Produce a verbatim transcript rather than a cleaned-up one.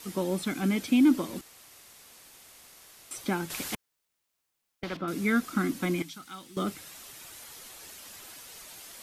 The goals are unattainable. Stuck about your current financial outlook.